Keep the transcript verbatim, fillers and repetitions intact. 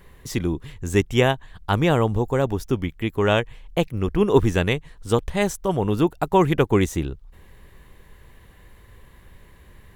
ছিলো যেতিয়া আমি আৰম্ভ কৰা বস্তু বিক্ৰী কৰাৰ এক নতুন অভিযানে যথেষ্ট মনোযোগ আকৰ্ষিত কৰিছিল।